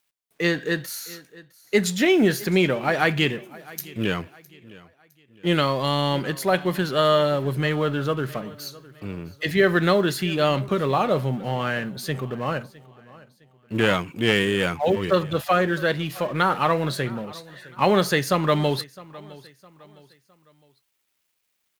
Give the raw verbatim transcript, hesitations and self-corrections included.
it, it's it's genius to me though. I I get it. Yeah. You know, um, it's like with his uh with Mayweather's other fights. Mm. If you ever notice, he um put a lot of them on Cinco de Mayo. Yeah, yeah, yeah, yeah. Most oh, yeah, of yeah. the fighters that he fought, not I don't want to say most. I want to say some of the most